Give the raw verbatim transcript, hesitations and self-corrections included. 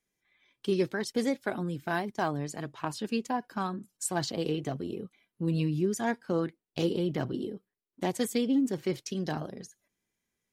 Get your first visit for only five dollars at apostrophe.com slash AAW when you use our code A A W. That's a savings of fifteen dollars.